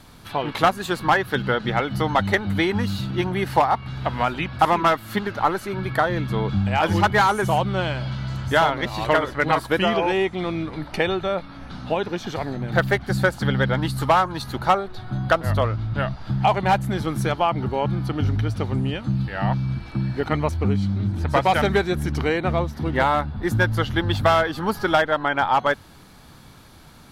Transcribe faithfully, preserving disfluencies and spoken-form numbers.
Voll. Ein klassisches Maifeld-Derby halt so. Man kennt wenig irgendwie vorab, aber man liebt, aber man findet alles irgendwie geil so. Ja, also es hat ja alles Sonne. Ja, Sonne, richtig tolles Wetter. Nach viel auch. Regen und, und Kälte. Heute richtig angenehm. Perfektes Festivalwetter. Nicht zu warm, nicht zu kalt. Ganz ja. toll. Ja. Auch im Herzen ist uns sehr warm geworden, zumindest um Christoph und mir. Ja. Wir können was berichten. Sebastian, Sebastian wird jetzt die Träne rausdrücken. Ja, ist nicht so schlimm. Ich, war, ich musste leider meine Arbeit